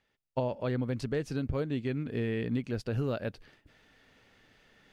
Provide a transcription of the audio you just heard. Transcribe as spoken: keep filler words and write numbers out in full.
Og, og jeg må vende tilbage til den pointe igen, øh, Niklas, der hedder, at